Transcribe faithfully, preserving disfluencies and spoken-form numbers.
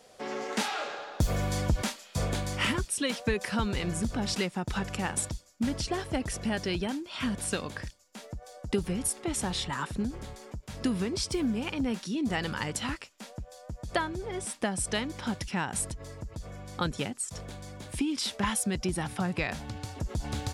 Herzlich willkommen im Superschläfer-Podcast mit Schlafexperte Jan Herzog. Du willst besser schlafen? Du wünschst dir mehr Energie in deinem Alltag? Dann ist das dein Podcast. Und jetzt viel Spaß mit dieser Folge.